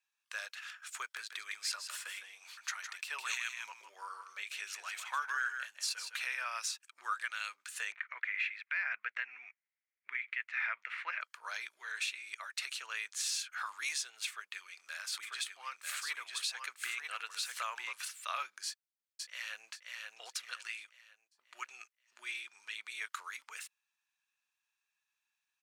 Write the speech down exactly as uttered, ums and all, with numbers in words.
that Fwip is doing something, trying to kill him or make his life harder, and so Chaos, we're gonna think, okay, she's bad, but then we get to have the flip, right, where she articulates her reasons for doing this. We just want freedom. We're sick of being under the thumb of thugs, and and ultimately, wouldn't we maybe agree with